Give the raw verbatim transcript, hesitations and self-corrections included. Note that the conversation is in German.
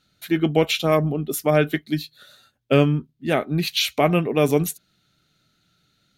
viel gebotcht haben und es war halt wirklich ähm, ja nicht spannend oder sonst